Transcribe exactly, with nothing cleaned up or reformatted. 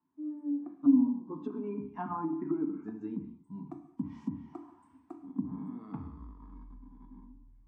あの率直にあの言ってくれれば全然いい。うん